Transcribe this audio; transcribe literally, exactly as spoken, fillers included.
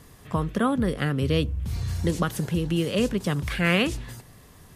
គ្រប់គ្រងនៅអាមេរិកនឹងបទសម្ភាសន៍ วี โอ เอ ប្រចាំខែ